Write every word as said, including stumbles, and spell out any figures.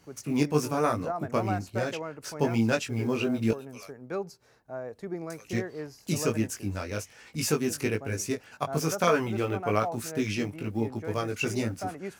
nie pozwalano upamiętniać, wspominać, mimo że miliony Polaków i sowiecki najazd, i sowieckie represje, a pozostałe miliony Polaków z tych ziem, które były okupowane przez Niemców,